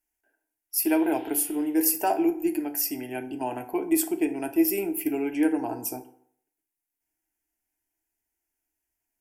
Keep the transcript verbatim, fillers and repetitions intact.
Si laureò presso l'Università Ludwig Maximilian di Monaco discutendo una tesi in filologia romanza.